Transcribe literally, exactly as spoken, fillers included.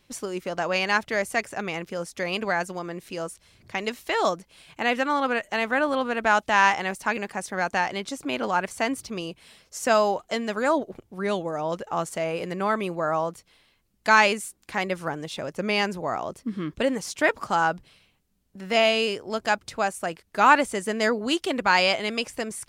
absolutely feel that way. And after a sex, a man feels drained, whereas a woman feels kind of filled. And I've done a little bit, and I've read a little bit about that, and I was talking to a customer about that, and it just made a lot of sense to me. So in the real, real world, I'll say, in the normie world, guys kind of run the show. It's a man's world. Mm-hmm. But in the strip club, they look up to us like goddesses, and they're weakened by it, and it makes them